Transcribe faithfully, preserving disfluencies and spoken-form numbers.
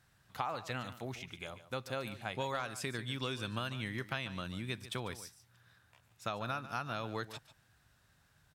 College, they don't enforce you to go. They'll tell you, hey. Well, right. It's either you losing money or you're paying money. You get the choice. So when I, I know we're... T-